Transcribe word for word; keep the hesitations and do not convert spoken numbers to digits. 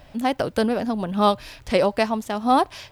thấy tự tin với bản thân mình hơn thì ok, không sao hết.